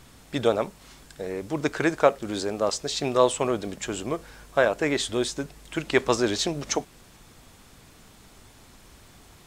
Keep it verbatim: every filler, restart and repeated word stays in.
bir dönem. Burada kredi kartları üzerinde aslında şimdi daha sonra ödeme çözümü hayata geçti. Dolayısıyla Türkiye pazarı için bu çok